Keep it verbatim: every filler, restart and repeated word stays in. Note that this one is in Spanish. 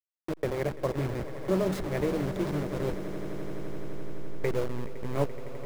No te alegras por mí. No, no, sí, me alegro muchísimo por vos. Pero no